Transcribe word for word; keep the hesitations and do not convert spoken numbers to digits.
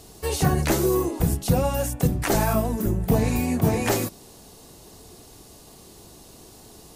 Shining through just a cloud away.